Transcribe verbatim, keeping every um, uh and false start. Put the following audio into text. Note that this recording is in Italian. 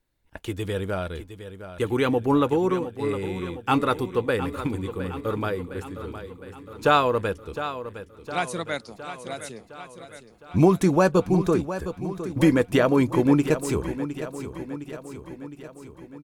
A chi deve arrivare? Chi deve arrivare? Ti auguriamo buon lavoro, buon lavoro e andrà tutto bene, come dicono ormai in questi giorni. Ciao Roberto. Ciao Roberto. Grazie Roberto. Grazie. Grazie. Grazie. Multiweb punto it. Vi mettiamo in comunicazione.